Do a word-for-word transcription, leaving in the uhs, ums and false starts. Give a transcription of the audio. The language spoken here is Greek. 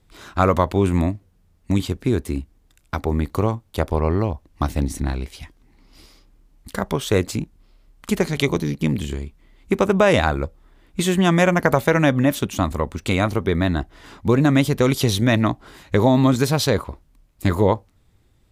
Αλλά ο παππούς μου μου είχε πει ότι από μικρό και από ρολό μαθαίνεις την αλήθεια. Κάπως έτσι κοίταξα και εγώ τη δική μου τη ζωή. Είπα δεν πάει άλλο. Ίσως μια μέρα να καταφέρω να εμπνεύσω τους ανθρώπους και οι άνθρωποι εμένα. Μπορεί να με έχετε όλοι χεσμένο, εγώ όμως δεν σας έχω. Εγώ